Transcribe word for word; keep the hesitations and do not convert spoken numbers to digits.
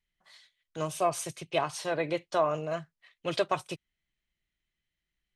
Non so se ti piace il reggaeton, molto parti